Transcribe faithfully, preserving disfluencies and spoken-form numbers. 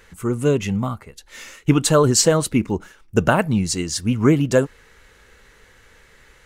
for a virgin market. He would tell his salespeople, the bad news is we really don't